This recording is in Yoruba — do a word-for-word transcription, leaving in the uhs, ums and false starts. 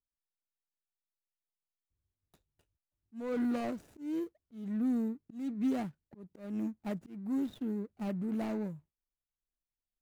Mo lọ sí ìlú Libya, Cotonou àti Gúúsù Adúláwọ̀.